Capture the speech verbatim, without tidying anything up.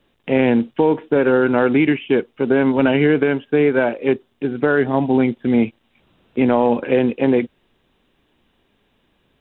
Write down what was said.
and folks that are in our leadership, for them, when I hear them say that, it is very humbling to me, you know, and, and it,